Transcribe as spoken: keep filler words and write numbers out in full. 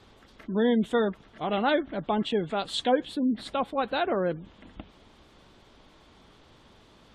We're in for, I don't know, a bunch of uh, scopes and stuff like that, or a